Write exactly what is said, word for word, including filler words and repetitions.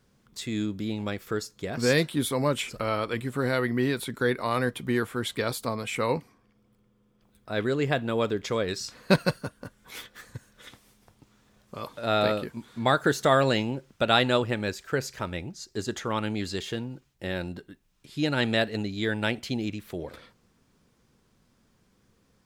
to being my first guest. Thank you so much. Uh, thank you for having me. It's a great honor to be your first guest on the show. I really had no other choice. Well, uh, thank you. Marker Starling, but I know him as Chris Cummings, is a Toronto musician, and he and I met in the year nineteen eighty-four.